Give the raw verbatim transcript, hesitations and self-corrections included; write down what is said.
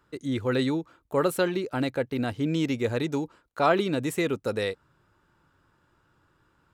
ಈ ಹೊಳೆಯು ಕೊಡಸಳ್ಳಿ ಅಣೆಕಟ್ಟಿನ ಹಿನ್ನೀರಿಗೆ ಹರಿದು ಕಾಳಿ ನದಿ ಸೇರುತ್ತದೆ.